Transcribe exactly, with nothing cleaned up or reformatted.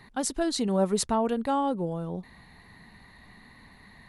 I suppose you know every spout and gargoyle.